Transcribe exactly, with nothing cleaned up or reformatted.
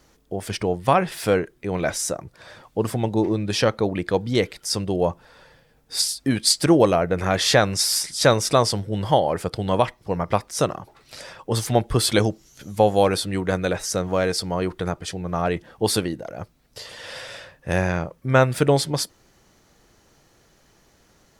och förstå varför är hon ledsen. Och då får man gå och undersöka olika objekt som då utstrålar den här käns- känslan som hon har för att hon har varit på de här platserna. Och så får man pussla ihop vad var det som gjorde henne ledsen, vad är det som har gjort den här personen arg och så vidare. Eh, men för de som har